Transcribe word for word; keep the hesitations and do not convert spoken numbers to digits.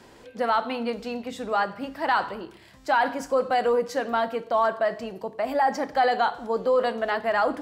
जवाब में Indian team की शुरुआत भी खराब रही। चार के स्कोर पर रोहित शर्मा के तौर पर टीम को पहला झटका लगा। वो दो रन बनाकर आउट